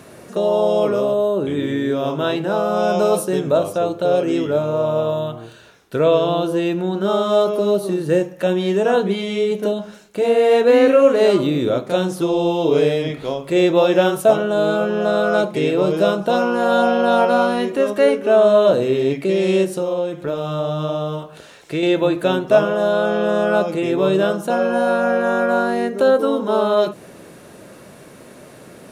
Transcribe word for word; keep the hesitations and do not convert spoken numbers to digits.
Kolo ua mainado sem bassaltariura. Trozimunako suzet kamidrabito, que berule a canzoen, que voy danzar la la la, que voy cantar la la la, entes que crae que soy pra. Que voy cantar la la la, que voy danzar la la la, enta duma.